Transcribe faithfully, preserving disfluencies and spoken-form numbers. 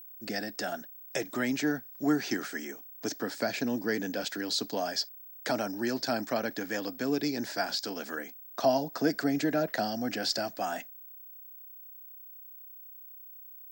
get it done. At Grainger, we're here for you with professional-grade industrial supplies. Count on real-time product availability and fast delivery. Call, click Grainger dot com, or just stop by.